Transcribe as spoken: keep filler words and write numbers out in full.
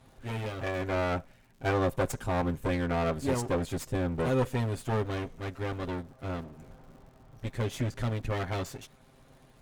Yeah, yeah. And uh, I don't know if that's a common thing or not. I was yeah, just that was just him. But I have a famous story. My my grandmother, um, because she was coming to our house